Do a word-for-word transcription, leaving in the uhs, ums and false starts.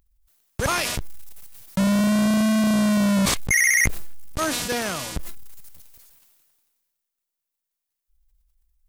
Right. First down.